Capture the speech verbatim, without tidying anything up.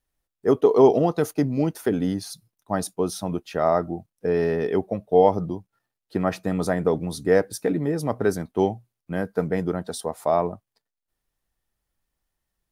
Eu tô, eu, ontem eu fiquei muito feliz com a exposição do Thiago. É, eu concordo que nós temos ainda alguns gaps que ele mesmo apresentou, né, também durante a sua fala.